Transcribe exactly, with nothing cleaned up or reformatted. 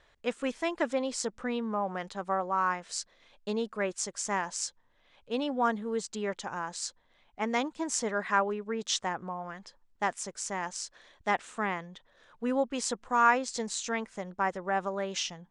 If we think of any supreme moment of our lives, any great success, anyone who is dear to us, and then consider how we reached that moment, that success, that friend, we will be surprised and strengthened by the revelation